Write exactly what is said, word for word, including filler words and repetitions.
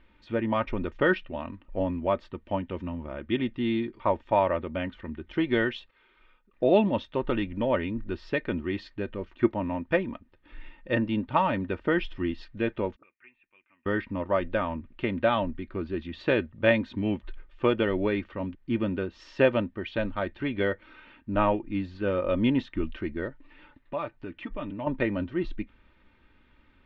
It's very much on the first one, on what's the point of non-viability, how far are the banks from the triggers, almost totally ignoring the second risk, that of coupon non-payment. And in time, the first risk, that of principal conversion or write-down, came down because, as you said, banks moved further away from even the seven percent high trigger, now is uh, a minuscule trigger. But the coupon non-payment risk